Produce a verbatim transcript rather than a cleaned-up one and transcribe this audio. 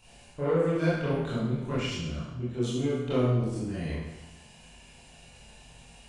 However, that don't come in question now, because we have done with the name.